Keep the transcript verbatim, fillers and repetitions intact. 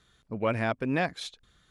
What happened next?